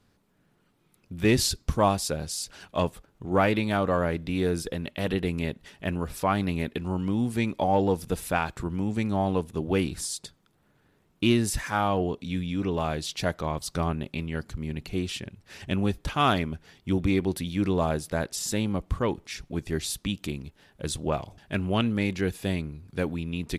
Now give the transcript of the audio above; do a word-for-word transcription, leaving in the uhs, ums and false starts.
This process of writing out our ideas and editing it and refining it and removing all of the fat, removing all of the waste, is how you utilize Chekhov's gun in your communication. And with time, you'll be able to utilize that same approach with your speaking as well. And one major thing that we need to